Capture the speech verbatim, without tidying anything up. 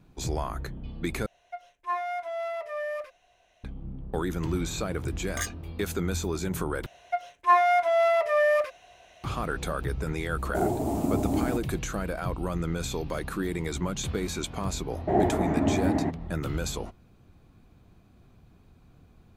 lock because or even lose sight of the jet if the missile is infrared. A hotter target than the aircraft, but the pilot could try to outrun the missile by creating as much space as possible between the jet and the missile.